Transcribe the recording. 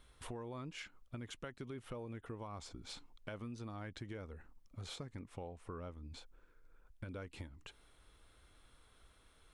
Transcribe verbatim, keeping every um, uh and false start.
For lunch, unexpectedly fell into crevasses, Evans and I together, a second fall for Evans, and I camped.